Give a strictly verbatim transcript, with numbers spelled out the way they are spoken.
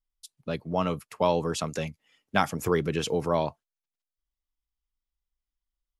like one of twelve or something, not from three, but just overall.